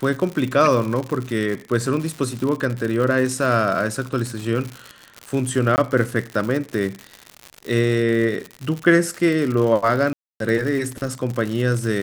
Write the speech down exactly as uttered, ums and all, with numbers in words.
fue complicado, ¿no? Porque pues era un dispositivo que anterior a esa, a esa actualización funcionaba perfectamente. Eh, ¿tú crees que lo hagan de estas compañías de